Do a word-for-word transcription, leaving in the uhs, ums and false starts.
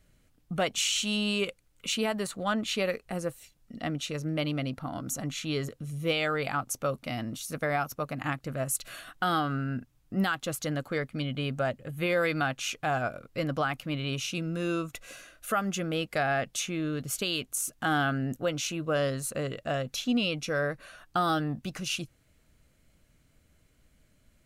But she she had this one, she had a, has a, I mean, she has many, many poems, and she is very outspoken. She's a very outspoken activist, um, not just in the queer community, but very much uh, in the Black community. She moved from Jamaica to the States um, when she was a, a teenager um, because she